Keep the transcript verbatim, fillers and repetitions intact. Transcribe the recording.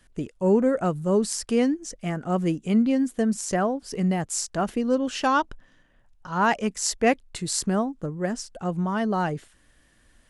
The odor of those skins and of the Indians themselves in that stuffy little shop, I expect to smell the rest of my life.